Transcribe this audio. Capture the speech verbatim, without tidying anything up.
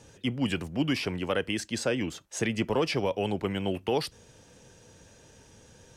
и будет в будущем Европейский Союз. Среди прочего, он упомянул то, что